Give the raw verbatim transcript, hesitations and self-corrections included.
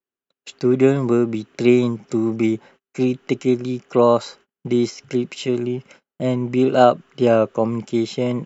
Students will be trained to be critically cross and build up their communication